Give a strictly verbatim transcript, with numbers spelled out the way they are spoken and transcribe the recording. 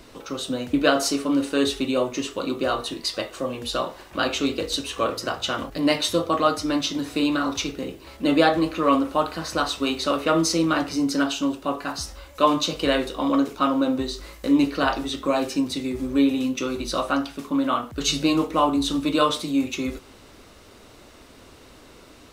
But trust me, you'll be able to see from the first video just what you'll be able to expect from him, so make sure you get subscribed to that channel. And next up, I'd like to mention the female Chippy. Now, we had Nicola on the podcast last week, so if you haven't seen Makers International's podcast, go and check it out. I'm one of the panel members, and Nicola, it was a great interview. We really enjoyed it, so thank you for coming on. But she's been uploading some videos to YouTube.